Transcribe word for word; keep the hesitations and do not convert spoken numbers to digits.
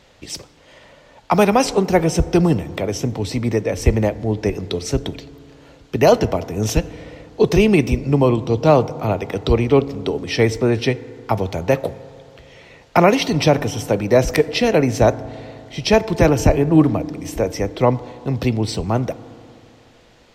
A mai rămas o întreagă săptămână în care sunt posibile de asemenea multe întorsături. Pe de altă parte însă, o treime din numărul total al alegătorilor din două mii șaisprezece a votat de acum. Analiștii încearcă să stabilească ce a realizat și ce ar putea lăsa în urmă administrația Trump în primul său mandat.